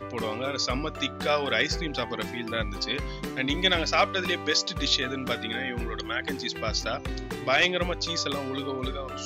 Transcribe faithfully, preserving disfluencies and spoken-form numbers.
போடுவாங்க. செம்ம திக்கா ஒரு ஐஸ்கிரீம் சாப்பிட்ற ஃபீல் தான் இருந்துச்சு. அண்ட் இங்கே நாங்கள் சாப்பிட்டதுலேயே பெஸ்ட் டிஷ் எதுன்னு பார்த்தீங்கன்னா இவங்களோட மேக் அண்ட் சீஸ் பாஸ்தா. பயங்கரமாக சீஸ் எல்லாம் ஒழுக ஒழுக